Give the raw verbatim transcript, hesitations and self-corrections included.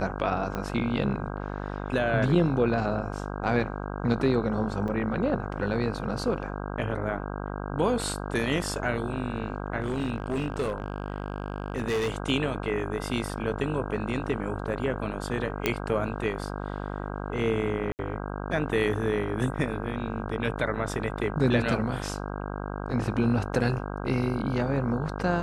zarpadas, así bien, claro. bien voladas. A ver, no te digo que nos vamos a morir mañana, pero la vida es una sola. Es verdad. ¿Vos tenés algún algún punto de destino que decís, lo tengo pendiente, me gustaría conocer esto antes eh, antes de, de, de, de no estar más en este de plano? De no estar más en este plano astral. Eh, y a ver, me gusta